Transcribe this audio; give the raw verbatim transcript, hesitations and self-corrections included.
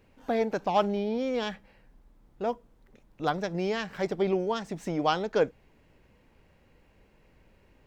เป็นแต่ตอนนี้ไงแล้วหลังจากนี้ใครจะไปรู้ว่าสิบสี่วันแล้วเกิด